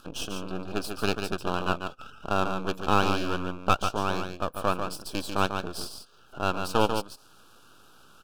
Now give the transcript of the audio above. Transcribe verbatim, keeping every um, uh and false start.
mentioned in his predicted lineup, um, with Ayew and Batshuayi up front as the two strikers. Um, so